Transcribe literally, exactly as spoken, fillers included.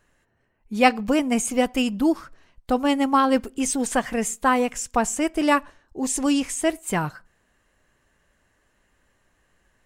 Якби не Святий Дух, то ми не мали б Ісуса Христа як Спасителя у своїх серцях.